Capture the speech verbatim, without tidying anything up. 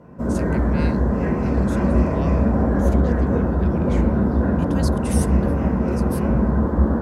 Ça permet d'avoir ce endroit, heu, fluide dans la relation. Et toi, est-ce que tu formes des enfants?